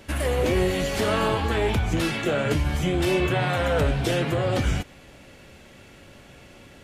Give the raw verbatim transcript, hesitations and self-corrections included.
You got, you got, never